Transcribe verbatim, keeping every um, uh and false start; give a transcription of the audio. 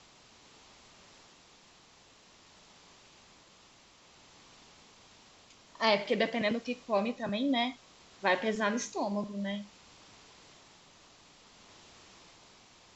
É, porque dependendo do que come também, né? Vai pesar no estômago, né?